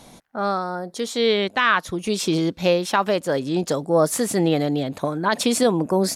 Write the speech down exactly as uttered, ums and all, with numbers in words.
呃，就是大厨具其实陪消费者已经走过四十年的年头。那其实我们公司